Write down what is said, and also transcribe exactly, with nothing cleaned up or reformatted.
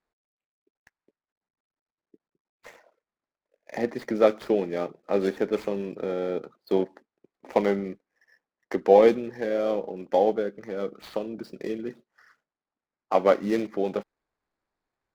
Hätte ich gesagt schon, ja. Also, ich hätte schon, äh, so von den Gebäuden her und Bauwerken her schon 'n bisschen ähnlich. Aber irgendwo unter